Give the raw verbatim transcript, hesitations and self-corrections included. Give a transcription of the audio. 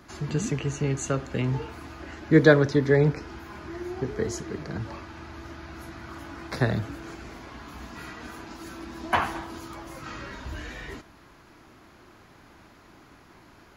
So just in case you need something. You're done with your drink? You're basically done. Okay.